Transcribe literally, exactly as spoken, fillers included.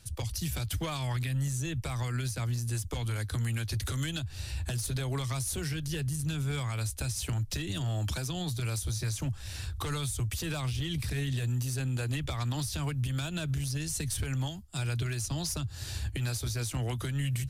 sportif à Thouars organisé par le service des sports de la communauté de communes. Elle se déroulera ce jeudi à dix-neuf heures à la station T en présence de l'association Colosse au pied d'argile, créée il y a une dizaine d'années par un ancien rugbyman abusé sexuellement à l'adolescence. Une association reconnue du